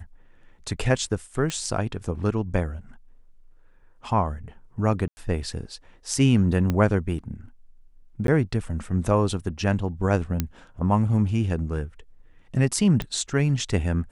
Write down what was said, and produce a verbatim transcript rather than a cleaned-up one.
to catch the first sight of the little Baron. Hard, rugged faces, seamed and weather-beaten, very different from those of the gentle brethren among whom he had lived, and it seemed strange to him